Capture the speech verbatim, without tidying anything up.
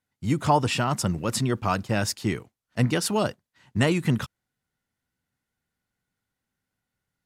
You call the shots on what's in your podcast queue. And guess what? Now you can call